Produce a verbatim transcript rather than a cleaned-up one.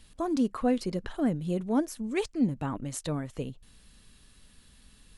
Bondi quoted a poem he had once written about Miss Dorothy.